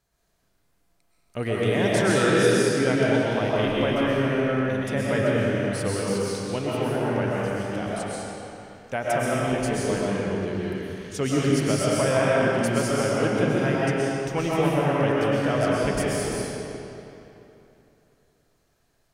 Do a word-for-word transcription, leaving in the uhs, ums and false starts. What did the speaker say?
Okay, the answer is you have to multiply eight by three hundred and ten by three hundred, so it's twenty-four hundred by three thousand. That's how many pixels by line will do. So you can specify that. You can specify width and height, twenty-four hundred by three thousand pixels.